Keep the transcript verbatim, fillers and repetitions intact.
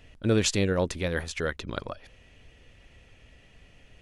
Another standard altogether has directed my life.